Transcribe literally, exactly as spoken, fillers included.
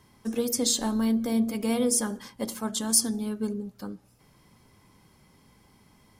The British maintained a garrison at Fort Johnson near Wilmington.